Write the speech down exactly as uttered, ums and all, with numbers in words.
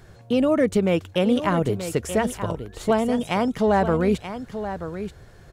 In order to make any outage successful, planning and collaboration